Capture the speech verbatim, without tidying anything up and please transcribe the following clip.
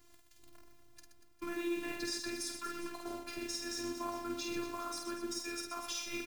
Many United States Supreme Court cases involving Jehovah's Witnesses of shape